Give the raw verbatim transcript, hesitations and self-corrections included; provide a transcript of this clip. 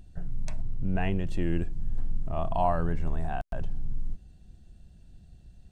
magnitude uh, R originally had.